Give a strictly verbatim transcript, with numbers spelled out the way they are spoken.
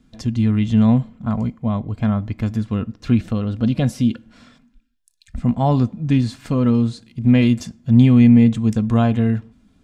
to the original. Uh, we, well, we cannot because these were three photos, but you can see from all of these photos, it made a new image with a brighter